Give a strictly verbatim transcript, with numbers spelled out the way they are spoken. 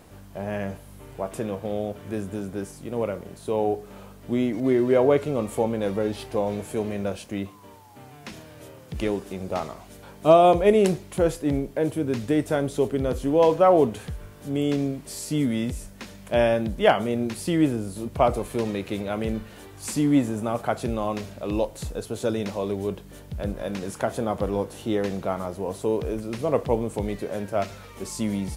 uh, what's in the home, this, this, this, you know what I mean? So we, we, we are working on forming a very strong film industry guild in Ghana. Um, any interest in entering the daytime soap industry? Well, that would mean series. And yeah, I mean, series is part of filmmaking. I mean, series is now catching on a lot, especially in Hollywood, and, and it's catching up a lot here in Ghana as well. So it's, it's not a problem for me to enter the series